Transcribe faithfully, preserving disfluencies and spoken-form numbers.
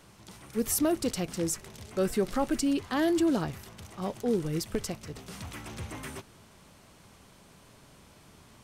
With smoke detectors, both your property and your life are always protected.